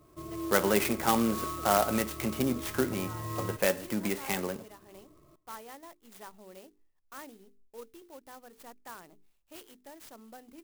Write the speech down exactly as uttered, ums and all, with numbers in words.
Revelation comes uh, amidst continued scrutiny of the Fed's dubious handling. पायाला इजा होणे आणि ओटीपोटावरचा ताण हे इतर संबंधित